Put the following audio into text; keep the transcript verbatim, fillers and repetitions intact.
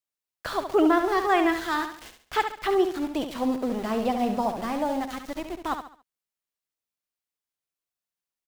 ขอบคุณมากมากเลยนะคะถ้าถ้ามีคำติชมอื่นใดยังไงบอกได้เลยนะคะจะได้ไปปรับ